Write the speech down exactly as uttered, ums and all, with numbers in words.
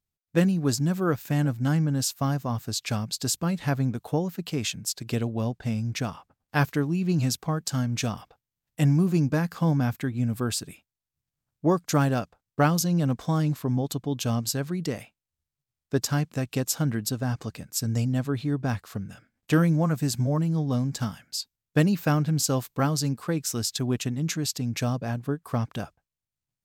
Benny was never a fan of nine to five office jobs despite having the qualifications to get a well-paying job. After leaving his part-time job and moving back home after university, work dried up, browsing and applying for multiple jobs every day, the type that gets hundreds of applicants and they never hear back from them. During one of his morning alone times, Benny found himself browsing Craigslist, to which an interesting job advert cropped up.